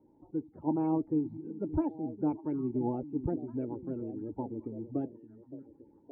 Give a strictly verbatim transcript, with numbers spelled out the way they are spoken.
that's come out, because the press is not friendly to us. The press is never friendly to Republicans, but